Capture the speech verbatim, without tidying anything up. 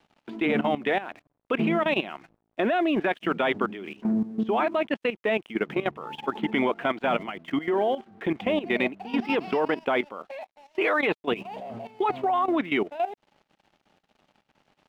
stay-at-home dad. But here I am, and that means extra diaper duty. So I'd like to say thank you to Pampers for keeping what comes out of my two-year-old contained in an easy absorbent diaper. Seriously, what's wrong with you?